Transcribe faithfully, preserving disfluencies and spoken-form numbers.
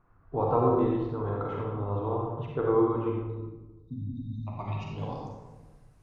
Łatały bieliznę, jak Kasia ją wynalazła, i śpiewały godzinki. Na pamięć miała.